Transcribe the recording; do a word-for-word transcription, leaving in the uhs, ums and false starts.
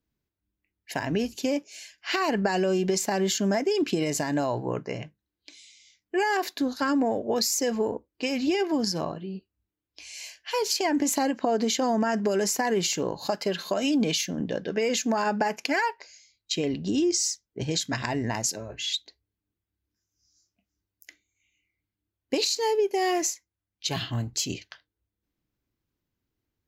فهمید که هر بلایی به سرش اومده این پیرزنه آورده. رفت تو غم و غصه و گریه و زاری. هرچی هم پسر پادشاه اومد بالا سرشو خاطرخواهی نشون داد و بهش محبت کرد، چلگیس بهش محل نذاشت. بشنوید از جهانتیغ.